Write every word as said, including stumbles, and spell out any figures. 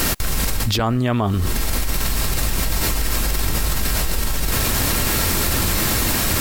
Can Yaman.